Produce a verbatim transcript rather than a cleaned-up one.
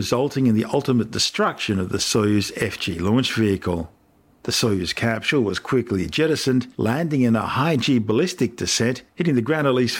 resulting in the ultimate destruction of the Soyuz F G launch vehicle. The Soyuz capsule was quickly jettisoned, landing in a high-G ballistic descent, hitting the ground at least